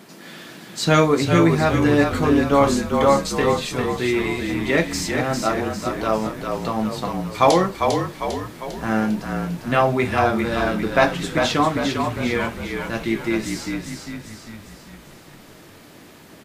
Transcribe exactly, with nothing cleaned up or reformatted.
So, so here we have so the Colin Dark, dark stage of the N G X, and I will put down, down some power, power, power, power, and, and now we have, we have uh, the battery switch on, here that it is